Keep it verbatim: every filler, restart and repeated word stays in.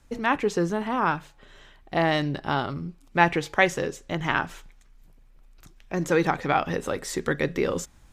mattresses in half and um, mattress prices in half. And so he talks about his like super good deals.